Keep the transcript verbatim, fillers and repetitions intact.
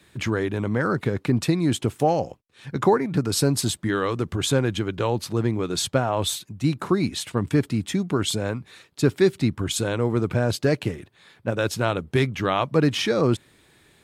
rate in America continues to fall. According to the Census Bureau, the percentage of adults living with a spouse decreased from fifty-two percent to fifty percent over the past decade. Now, that's not a big drop, but it shows